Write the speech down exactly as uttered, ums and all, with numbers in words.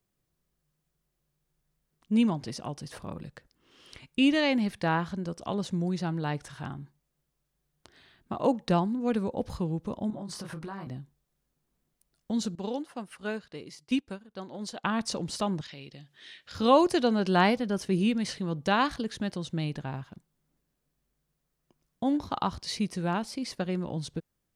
Niemand is altijd vrolijk. Iedereen heeft dagen dat alles moeizaam lijkt te gaan. Maar ook dan worden we opgeroepen om ons te verblijden. Onze bron van vreugde is dieper dan onze aardse omstandigheden. Groter dan het lijden dat we hier misschien wel dagelijks met ons meedragen. Ongeacht de situaties waarin we ons bevinden,